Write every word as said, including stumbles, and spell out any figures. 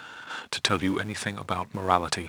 to tell you anything about morality.